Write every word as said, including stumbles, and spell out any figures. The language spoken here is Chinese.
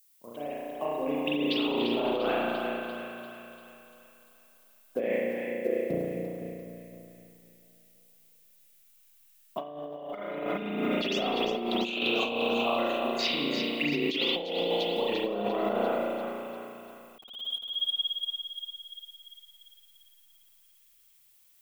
我在澳洲一毕业之后就搬过来了。对对对。呃，二零零零年就在澳洲读书，然后二零零七年毕业之后，我就过来墨尔本了。